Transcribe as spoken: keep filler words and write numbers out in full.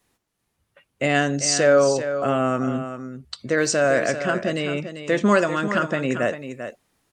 And, and so, so um, um, there's, a, there's a, a, company, a company, there's more than there's one more company, than one company that, that